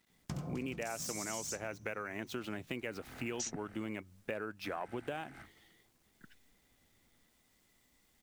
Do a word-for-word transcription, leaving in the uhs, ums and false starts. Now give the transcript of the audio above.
we need to ask someone else that has better answers. And I think as a field, we're doing a better job with that.